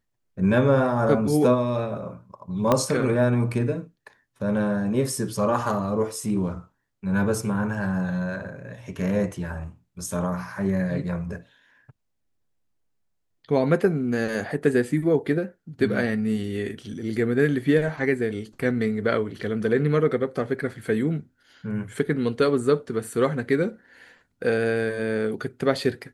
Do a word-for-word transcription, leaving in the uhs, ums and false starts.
انما على طب هو مستوى مصر كم يعني وكده، فانا نفسي بصراحة اروح سيوة، ان انا بسمع عنها حكايات يعني، بصراحة حاجة جامدة. هو عامة حتة زي سيوة وكده بتبقى مم. يعني الجمدان اللي فيها حاجة زي الكامبينج بقى والكلام ده، لأني مرة جربت على فكرة في الفيوم. مش مم. فاكر المنطقة بالظبط بس رحنا كده. آه وكانت تبع شركة.